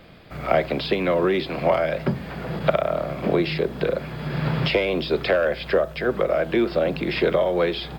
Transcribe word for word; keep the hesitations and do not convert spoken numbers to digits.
I can see no reason why uh, we should uh, change the tariff structure, but I do think you should always